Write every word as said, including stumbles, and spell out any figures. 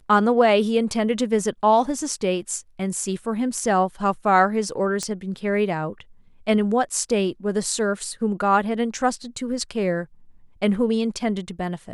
On the way, he intended to visit all his estates and see for himself how far his orders had been carried out, and in what state were the serfs whom God had entrusted to his care and whom he intended to benefit.